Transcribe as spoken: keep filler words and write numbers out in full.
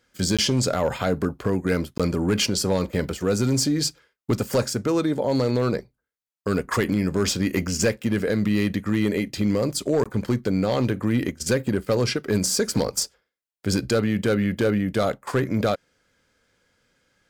Physicians, our hybrid programs blend the richness of on-campus residencies with the flexibility of online learning. Earn a Creighton University Executive M B A degree in eighteen months or complete the non-degree Executive Fellowship in six months. Visit w w w dot creighton dot com.